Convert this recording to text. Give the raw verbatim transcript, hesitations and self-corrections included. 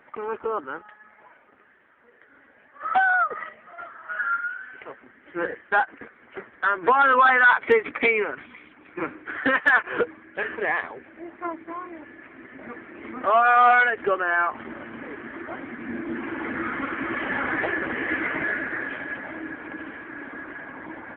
Can we record then? That, and by the way, that's his penis. Let's put it out. Oh, it's gone out.